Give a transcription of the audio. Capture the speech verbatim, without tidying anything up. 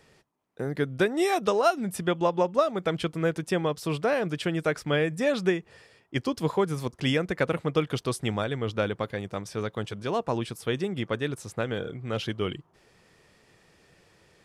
Она говорит, да нет, да ладно тебе, бла-бла-бла, мы там что-то на эту тему обсуждаем, да что не так с моей одеждой. И тут выходят вот клиенты, которых мы только что снимали, мы ждали, пока они там все закончат дела, получат свои деньги и поделятся с нами нашей долей.